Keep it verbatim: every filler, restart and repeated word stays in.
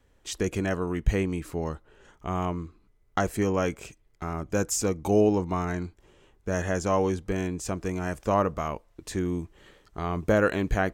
they can ever repay me for. Um, I feel like uh, that's a goal of mine that has always been something I have thought about to um, better impact